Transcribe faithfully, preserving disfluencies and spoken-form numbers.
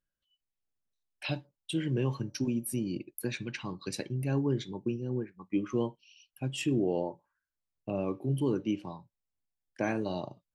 他就是没有很注意自己在什么场合下应该问什么，不应该问什么。比如说，他去我呃工作的地方待了